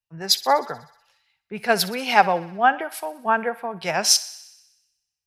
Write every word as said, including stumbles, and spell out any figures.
this program, because we have a wonderful, wonderful guest